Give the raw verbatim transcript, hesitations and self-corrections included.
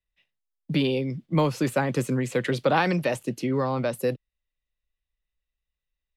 being mostly scientists and researchers, but I'm invested too. We're all invested.